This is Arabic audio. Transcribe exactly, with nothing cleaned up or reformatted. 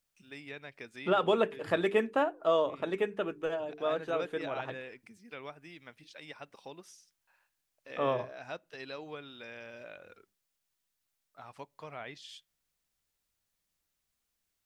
ليا انا كزين لا بقول لك و... خليك انت، اه مم. خليك انت بدماغك بقى، انا مالكش دعوه دلوقتي بفيلم ولا حاجه. على الجزيره لوحدي، مفيش اي حد خالص. اه. أه هبدأ الاول. أه هفكر اعيش